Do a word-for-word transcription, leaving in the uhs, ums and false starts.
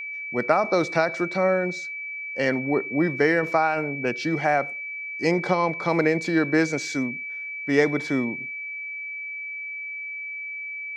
Without those tax returns, and we're, we're verifying that you have income coming into your business to be able to